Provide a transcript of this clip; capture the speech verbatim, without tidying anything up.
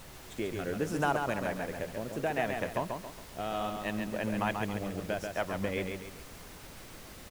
G eight hundred. This is not a planar magnetic headphone. It's a dynamic headphone, um, and, and in my opinion, one of the best ever made.